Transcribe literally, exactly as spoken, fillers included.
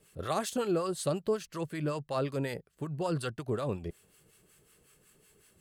రాష్ట్రంలో సంతోష్ ట్రోఫీలో పాల్గొనే ఫుట్బాల్ జట్టు కూడా ఉంది.